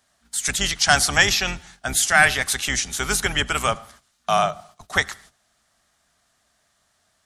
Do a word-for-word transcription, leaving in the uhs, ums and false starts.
strategic transformation, and strategy execution. So this is going to be a bit of a, uh, a quick